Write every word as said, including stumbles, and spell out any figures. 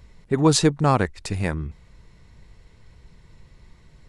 It was hypnotic to him.